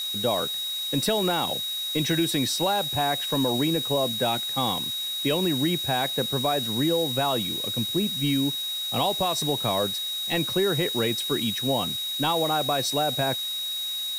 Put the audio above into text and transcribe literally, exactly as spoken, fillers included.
dark. Until now, introducing slab packs from arena club dot com, the only repack that provides real value, a complete view on all possible cards, and clear hit rates for each one. Now when I buy slab packs,